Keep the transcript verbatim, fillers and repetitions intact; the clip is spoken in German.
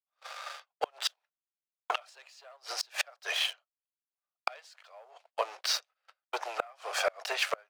Und nach sechs Jahren sind sie fertig. Eisgrau und mit den Nerven fertig, weil